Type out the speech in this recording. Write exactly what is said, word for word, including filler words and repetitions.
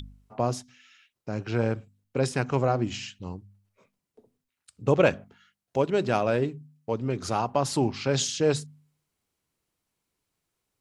zápas. Takže presne ako vravíš. No. Dobre, poďme ďalej. Poďme k zápasu šesť šesť